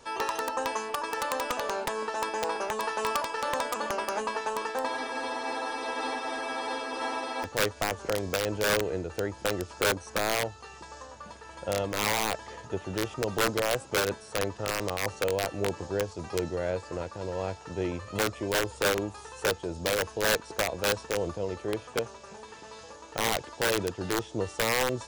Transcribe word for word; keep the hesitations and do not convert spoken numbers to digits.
I play five-string banjo in the three-finger Scruggs style. Um, I like the traditional bluegrass, but at the same time I also like more progressive bluegrass, and I kind of like the virtuosos such as Bela Fleck, Scott Vestal, and Tony Trischka. I like to play the traditional songs